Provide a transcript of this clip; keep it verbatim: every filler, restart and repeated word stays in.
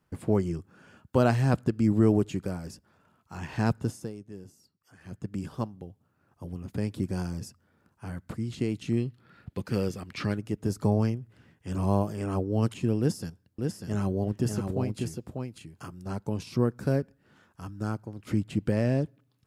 for you. But I have to be real with you guys. I have to say this. I have to be humble. I want to thank you guys. I appreciate you because I'm trying to get this going, and all, and I want you to listen. Listen. And I won't disappoint, I won't you. disappoint you. I'm not going to shortcut. I'm not going to treat you bad.